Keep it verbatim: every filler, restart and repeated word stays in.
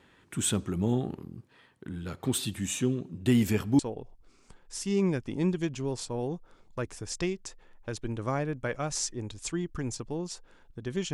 Tout simplement, la constitution Dei Verbum. Soul, seeing that the individual soul, like the state, has been divided by us into three principles, the division